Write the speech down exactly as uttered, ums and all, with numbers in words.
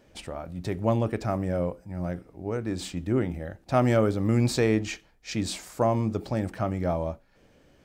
Strahd. You take one look at Tamiyo and you're like, what is she doing here? Tamiyo is a moon sage. She's from the plane of Kamigawa.